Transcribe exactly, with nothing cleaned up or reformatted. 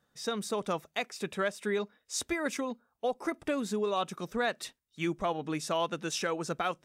Some sort of extraterrestrial, spiritual, or cryptozoological threat. You probably saw that this show was about